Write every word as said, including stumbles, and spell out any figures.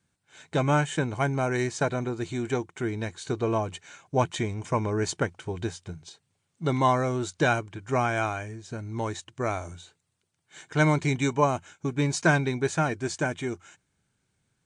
Gamache and Reine-Marie sat under the huge oak tree next to the lodge, watching from a respectful distance. The Moreaus dabbed dry eyes and moist brows. Clémentine Dubois, who'd been standing beside the statue,